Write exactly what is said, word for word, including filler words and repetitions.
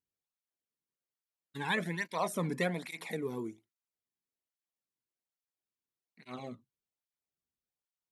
انا عارف ان انت اصلا بتعمل كيك حلو قوي. اه.